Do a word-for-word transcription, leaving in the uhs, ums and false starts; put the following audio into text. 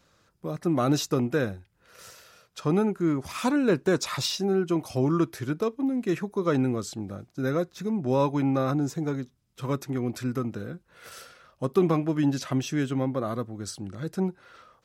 뭐 하여튼 많으시던데 저는 그 화를 낼 때 자신을 좀 거울로 들여다보는 게 효과가 있는 것 같습니다. 내가 지금 뭐 하고 있나 하는 생각이 저 같은 경우는 들던데 어떤 방법인지 잠시 후에 좀 한번 알아보겠습니다. 하여튼